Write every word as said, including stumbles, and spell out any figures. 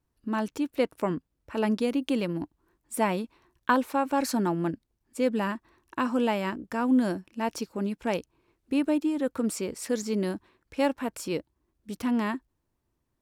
multi platform फालांगियारि गेलेमु, जाय आल्फा भार्सनआवमोन, जेब्ला आह'लाया गावनो लाथिख'निफ्राय बेबायदि रोखोमसे सोरजिनो फेर फाथियो, बिथाङा